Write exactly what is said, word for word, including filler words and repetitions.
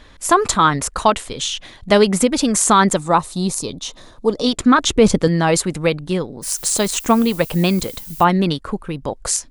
Sometimes codfish, though exhibiting signs of rough usage, will eat much better than those with red gills, so strongly recommended by many cookery books.